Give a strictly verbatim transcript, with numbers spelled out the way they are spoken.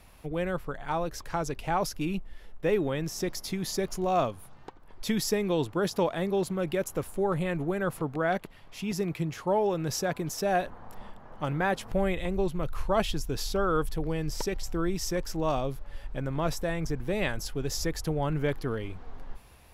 Winner for Alex Kozakowski. They win six two, six love. Two singles, Bristol Engelsma gets the forehand winner for Breck. She's in control in the second set. On match point, Engelsma crushes the serve to win six three, six love, and the Mustangs advance with a six to one victory.